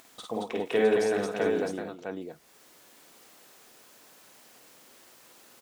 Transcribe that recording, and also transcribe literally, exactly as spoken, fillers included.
como que quede en otra liga.